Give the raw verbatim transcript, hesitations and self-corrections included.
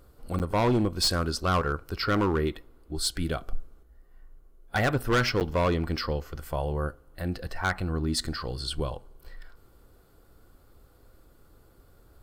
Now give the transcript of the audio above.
When the volume of the sound is louder, the tremor rate will speed up. I have a threshold volume control for the follower and attack and release controls as well.